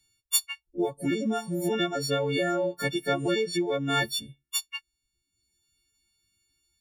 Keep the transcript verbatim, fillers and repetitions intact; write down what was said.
Wakulima huvuna mazao yao katika mwezi wa Machi.